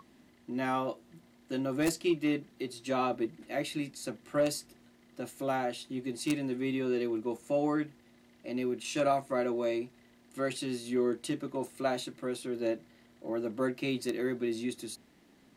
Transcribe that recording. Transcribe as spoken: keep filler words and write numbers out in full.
Now, the Noveske did its job. It actually suppressed the flash. You can see it in the video that it would go forward and it would shut off right away, versus your typical flash suppressor that, or the birdcage that everybody's used to.